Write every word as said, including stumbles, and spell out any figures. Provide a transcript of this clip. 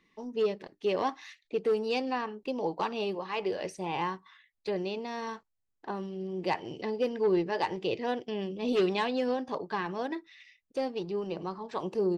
công việc các kiểu á, thì tự nhiên là cái mối quan hệ của hai đứa sẽ trở nên uh, um, gắn uh, gần gũi và gắn kết hơn, ừ, hiểu nhau nhiều hơn, thấu cảm hơn á. Chứ ví dụ nếu mà không sống thử